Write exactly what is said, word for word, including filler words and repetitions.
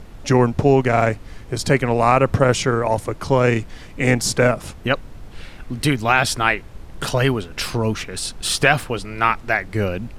Jordan Poole guy is taking a lot of pressure off of Klay and Steph. Yep. Dude, last night, Klay was atrocious. Steph was not that good.